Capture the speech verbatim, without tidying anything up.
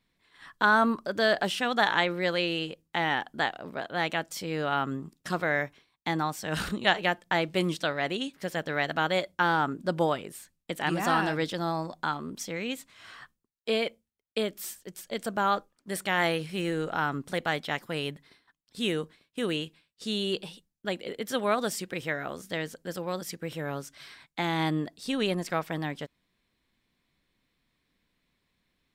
Um, the a show that I really uh, that, that I got to um, cover and also got, got I binged already because I had to read about it. Um, The Boys. It's Amazon yeah. original um, series. It it's it's it's about this guy who um, played by Jack Quaid, Hugh Huey. He, he like it's a world of superheroes. There's there's a world of superheroes, and Huey and his girlfriend are just